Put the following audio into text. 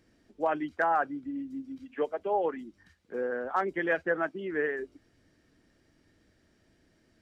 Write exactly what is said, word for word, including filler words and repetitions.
qualità di, di, di, di giocatori, eh, anche le alternative